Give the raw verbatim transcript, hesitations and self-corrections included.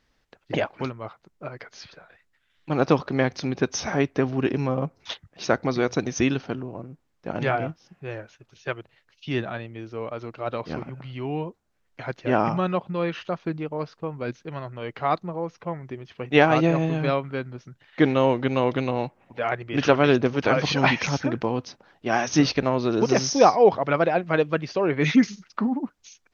Die Ja, Kohle macht, äh, kannst du wieder. man hat auch gemerkt, so mit der Zeit, der wurde immer, ich sag mal so, er hat seine Seele verloren, der Ja, Anime. ja, ja, ja, das ist ja mit vielen Anime so. Also gerade auch so Ja, Yu-Gi-Oh! Hat ja ja, immer noch neue Staffeln, die rauskommen, weil es immer noch neue Karten rauskommen und dementsprechend die ja, Karten ja, ja auch ja, ja. bewerben werden müssen. Genau, genau, genau. Und der Anime ist schon Mittlerweile, echt der wird brutal einfach nur um die Karten scheiße. gebaut. Ja, das sehe Ja. ich genauso. Das Wurde er früher ist, auch, aber da war, der, war, der, war die Story wenigstens gut.